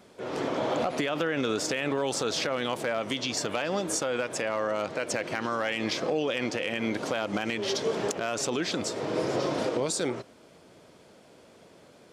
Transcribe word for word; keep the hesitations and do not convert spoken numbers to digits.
Up the other end of the stand, we're also showing off our Vigi Surveillance. So that's our uh, that's our camera range, all end-to-end cloud managed uh, solutions. Awesome.